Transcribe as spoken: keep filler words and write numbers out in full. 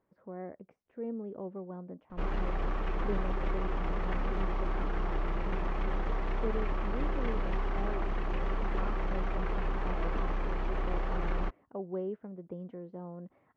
who are extremely overwhelmed and traumatized being experienced. It is usually a away from the danger zone